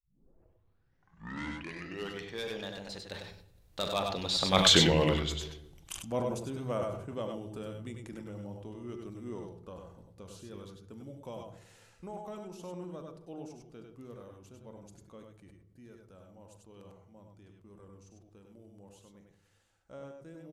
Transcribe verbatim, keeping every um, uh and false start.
Hyödynnetään sitten tapahtumassa maksimaalisesti. Varmasti hyvä, hyvä muuten vinkki nimenomaan tuo yötön yö ottaa, ottaa siellä sitten mukaan. No Kainuussa on hyvät olosuhteet pyöräilyyn, se varmasti kaikki tietää maasto- ja maantiepyöräilyn suhteen muun muassa. Niin, ää, Teemu,